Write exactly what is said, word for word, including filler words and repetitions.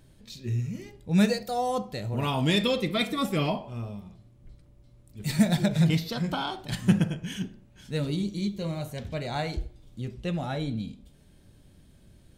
えおめでとうってほら、ほらおめでとうっていっぱい来てますよ。消しちゃったってでもいい、いいと思います。やっぱり愛言っても愛に